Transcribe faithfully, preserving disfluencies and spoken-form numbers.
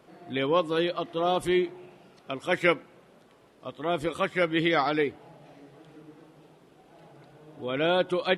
لوضع أطراف الخشب أطراف خشبه عليه، ولا تؤدي